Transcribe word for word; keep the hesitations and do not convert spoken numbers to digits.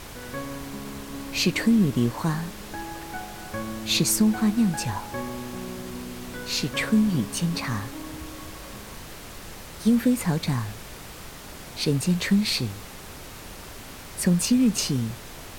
是春雨梨花，是松花酿酒，是春雨煎茶。莺飞草长，人间春始。从今日起，